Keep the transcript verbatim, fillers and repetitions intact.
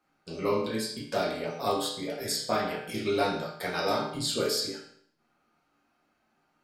Londres, Italia, Austria, España, Irlanda, Canadá y Suecia.